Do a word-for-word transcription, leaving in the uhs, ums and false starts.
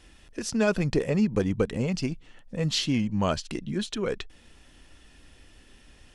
It's nothing to anybody but Auntie, and she must get used to it.